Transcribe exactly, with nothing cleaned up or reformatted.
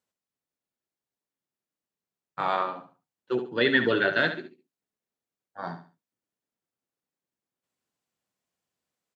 हाँ, तो वही मैं बोल रहा था कि हाँ।